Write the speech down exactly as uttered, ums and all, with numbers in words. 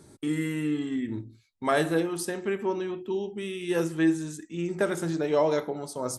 E mas aí eu sempre vou no YouTube e às vezes, e interessante da yoga como são as